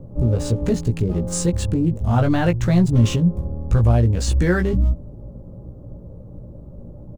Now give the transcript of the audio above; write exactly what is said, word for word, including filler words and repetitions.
with a sophisticated six-speed automatic transmission, providing a spirited,